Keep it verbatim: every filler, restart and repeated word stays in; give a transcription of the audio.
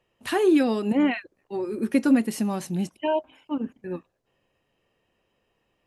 太陽ね、を受け止めてしまうし、めっちゃそうですけど。